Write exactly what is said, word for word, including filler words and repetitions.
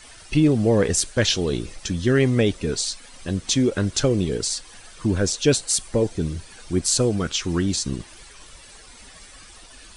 Appeal more especially to Eurymachus and to Antonius, who has just spoken with so much reason.